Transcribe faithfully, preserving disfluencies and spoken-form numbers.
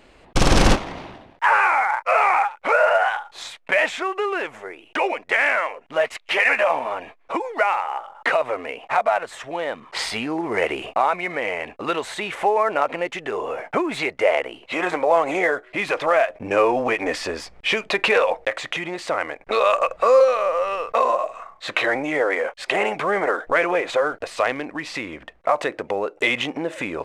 Special delivery. Going down. Let's get it on. Hoorah! Cover me. How about a swim? Seal ready. I'm your man. A little C four knocking at your door. Who's your daddy? He doesn't belong here. He's a threat. No witnesses. Shoot to kill. Executing assignment. Uh, uh, uh. Securing the area. Scanning perimeter. Right away, sir. Assignment received. I'll take the bullet. Agent in the field.